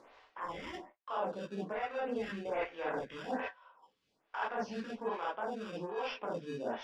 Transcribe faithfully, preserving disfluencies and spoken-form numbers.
Ara, com que comprem la via directa de Requena, ha decidit formar part de les dues perdudes.